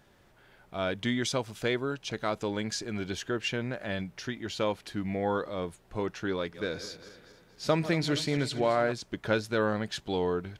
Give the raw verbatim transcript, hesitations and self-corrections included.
Uh, do yourself a favor, check out the links in the description, and treat yourself to more of poetry like this. Some things are seen as wise because they're unexplored.